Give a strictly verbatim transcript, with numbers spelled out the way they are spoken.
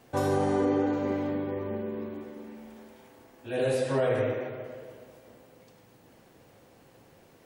Let us pray.